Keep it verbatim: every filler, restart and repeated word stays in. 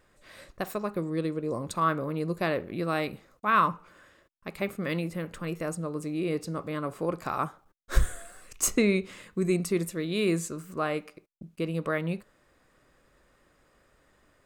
That felt like a really, really long time. But when you look at it, you're like, wow, I came from earning twenty thousand dollars a year to not being able to afford a car to within two to three years of like getting a brand new.